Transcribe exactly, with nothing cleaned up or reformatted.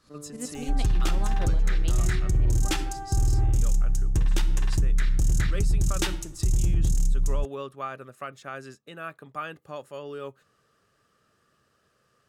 Does this mean that you no longer let me make it? C E O Andrew Wilson's statement. Racing fandom continues to grow worldwide, and the franchises in our combined portfolio